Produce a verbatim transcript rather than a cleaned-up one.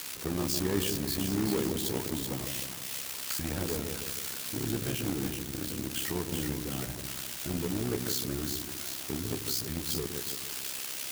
pronunciations, he knew what he was talking about. He had a, he was a visionary, he was an extraordinary guy. And the lyrics, man, the lyrics he took